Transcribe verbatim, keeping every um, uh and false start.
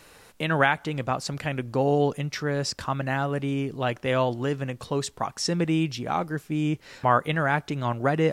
interacting about some kind of goal, interest, commonality, like they all live in a close proximity, geography, are interacting on Reddit